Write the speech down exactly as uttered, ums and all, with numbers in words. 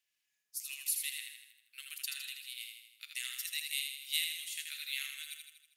Slots में है। Number चार लिखिए। अब ध्यान से देखिए, ये मोशन अगर यहाँ में